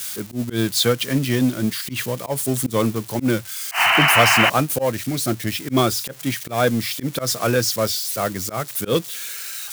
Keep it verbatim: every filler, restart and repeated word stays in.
Google Search Engine ein Stichwort aufrufen soll und bekomme eine umfassende Antwort. Ich muss natürlich immer skeptisch bleiben. Stimmt das alles, was da gesagt wird?